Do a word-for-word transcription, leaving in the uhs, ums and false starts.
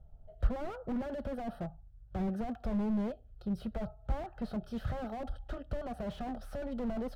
Toi ou l'un de tes enfants. Par exemple, ton aîné qui ne supporte pas que son petit frère rentre tout le temps dans sa chambre sans lui demander son